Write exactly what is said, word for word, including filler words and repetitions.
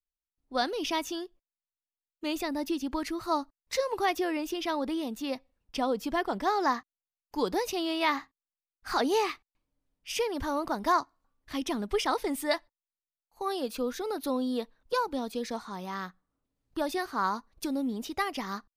完美杀青。没想到剧集播出后，这么快就有人欣赏我的演技，找我去拍广告了，果断签约呀！好耶！顺利拍完广告，还涨了不少粉丝。荒野求生的综艺要不要接受好呀？表现好就能名气大涨。